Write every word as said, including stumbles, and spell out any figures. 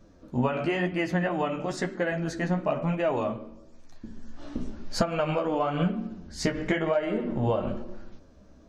one के case में जब वन को शिफ्ट करेंगे तो इस केस में परफॉर्म क्या हुआ, सम number one shifted by one,